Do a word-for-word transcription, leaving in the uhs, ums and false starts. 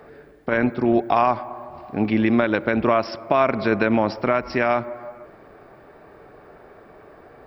pentru a, în ghilimele, pentru a sparge demonstrația